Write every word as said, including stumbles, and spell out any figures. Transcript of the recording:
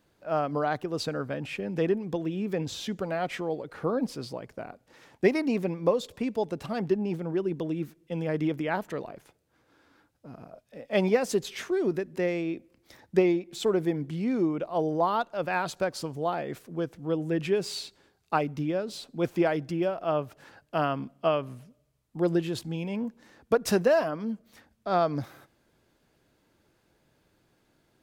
uh, miraculous intervention. They didn't believe in supernatural occurrences like that. They didn't even, most people at the time didn't even really believe in the idea of the afterlife. Uh, and yes, it's true that they they sort of imbued a lot of aspects of life with religious ideas, with the idea of um, of religious meaning. But to them, um,